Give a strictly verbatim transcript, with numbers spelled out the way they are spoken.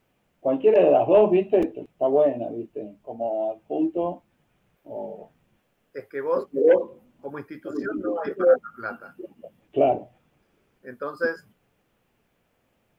cualquiera de las dos, ¿viste? Está buena, ¿viste? Como adjunto o... Es que vos, vos como institución, no hay para la plata. Claro. Entonces,